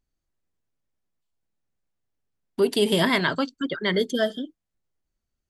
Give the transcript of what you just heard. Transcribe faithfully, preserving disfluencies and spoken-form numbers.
Buổi chiều thì ở Hà Nội có có chỗ nào để chơi không?